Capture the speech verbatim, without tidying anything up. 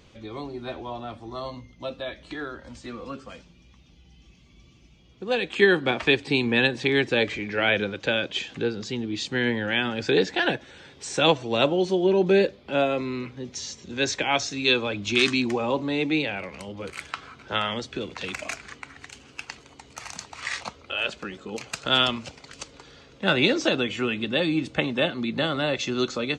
I'm gonna leave that well enough alone, let that cure, and see what it looks like. We let it cure for about fifteen minutes here. It's actually dry to the touch. It doesn't seem to be smearing around. Like I said, it's kind of self-levels a little bit. Um, it's the viscosity of like J B Weld maybe. I don't know, but uh, let's peel the tape off. Uh, that's pretty cool. Um, now the inside looks really good. That you just paint that and be done. That actually looks like it